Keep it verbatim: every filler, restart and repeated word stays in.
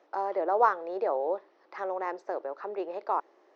เออเดี๋ยวระหว่างนี้เดี๋ยวทางโรงแรมเสิร์ฟเวลคัมดริงก์ให้ก่อน